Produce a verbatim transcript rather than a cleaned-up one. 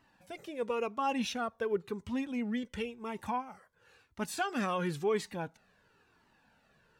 thinking about a body shop that would completely repaint my car. But somehow his voice got